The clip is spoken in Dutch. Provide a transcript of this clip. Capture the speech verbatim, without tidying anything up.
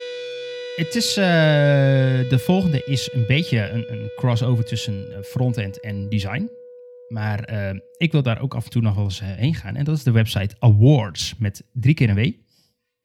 Het is, uh, de volgende is een beetje een, een crossover tussen frontend en design. Maar uh, ik wil daar ook af en toe nog wel eens uh, heen gaan. En dat is de website Awards met drie keer een W.